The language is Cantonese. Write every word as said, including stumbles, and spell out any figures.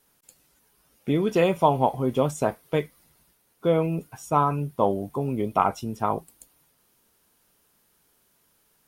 表姐放學去左石壁羌山道公園打韆鞦